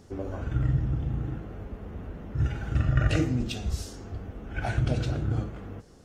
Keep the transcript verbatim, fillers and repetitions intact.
Give me chance. I touch Albab.